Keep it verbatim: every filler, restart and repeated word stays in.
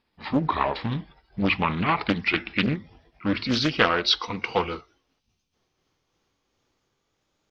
Flughafen muss man nach dem Check-in durch die Sicherheitskontrolle.